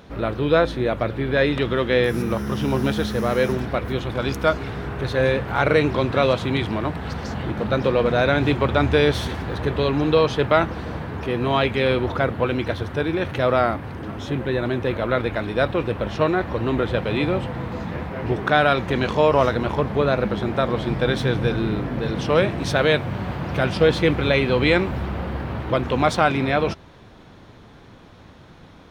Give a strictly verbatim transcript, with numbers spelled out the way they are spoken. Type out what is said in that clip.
las dudas y a partir de ahí yo creo que en los próximos meses se va a ver un Partido Socialista que se ha reencontrado a sí mismo, ¿no? Y por tanto lo verdaderamente importante es, es que todo el mundo sepa que no hay que buscar polémicas estériles, que ahora simple y llanamente hay que hablar de candidatos, de personas con nombres y apellidos, buscar al que mejor o a la que mejor pueda representar los intereses del, del P S O E y saber que al P S O E siempre le ha ido bien cuanto más alineados